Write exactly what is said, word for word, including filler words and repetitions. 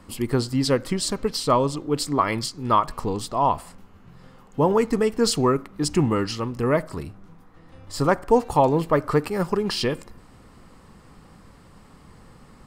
because these are two separate cells with lines not closed off. One way to make this work is to merge them directly. Select both columns by clicking and holding Shift,